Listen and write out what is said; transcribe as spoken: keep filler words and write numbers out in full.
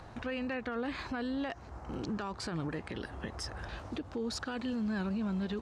Trained ആയിട്ടുള്ള നല്ല ഡോഗ്സാണ് ഇവിടെയൊക്കെ ഉള്ളത് പെറ്റ്സ്. ഒരു പോസ്റ്റ് കാർഡിൽ നിന്ന് ഇറങ്ങി വന്നൊരു